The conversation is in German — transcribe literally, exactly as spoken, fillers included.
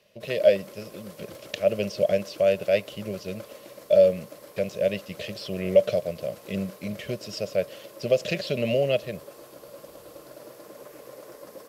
Okay, ey, das, gerade wenn es so ein, zwei, drei Kilo sind, ähm, ganz ehrlich, die kriegst du locker runter. In, in kürzester Zeit. Sowas kriegst du in einem Monat hin.